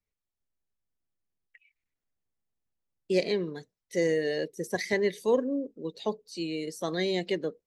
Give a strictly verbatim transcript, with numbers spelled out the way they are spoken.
يا اما ت- تسخني الفرن وتحطي صينيه كده،